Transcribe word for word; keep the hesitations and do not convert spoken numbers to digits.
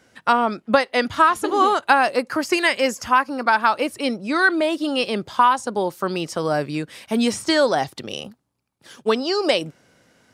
Um, but impossible, uh, Christina is talking about how it's in, you're making it impossible for me to love you, and you still left me. When you made